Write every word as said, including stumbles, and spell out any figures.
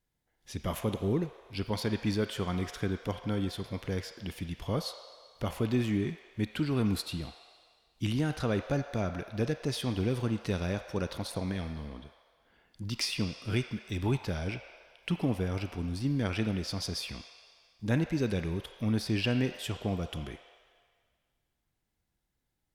C'est parfois drôle, je pense à l'épisode sur un extrait de Portnoy et son complexe de Philippe Ross, parfois désuet, mais toujours émoustillant. Il y a un travail palpable d'adaptation de l'œuvre littéraire pour la transformer en onde. Diction, rythme et bruitage, tout converge pour nous immerger dans les sensations. D'un épisode à l'autre, on ne sait jamais sur quoi on va tomber.